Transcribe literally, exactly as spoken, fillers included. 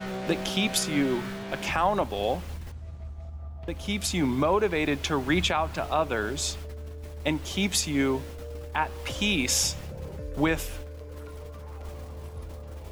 that keeps you accountable, that keeps you motivated to reach out to others, and keeps you at peace with